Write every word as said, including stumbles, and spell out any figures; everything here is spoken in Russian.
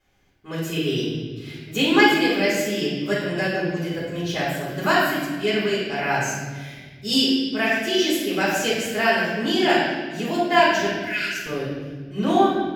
матерей. День матери в России в этом году будет отмечаться в двадцать первый раз. И практически во всех странах мира его также празднуют. Но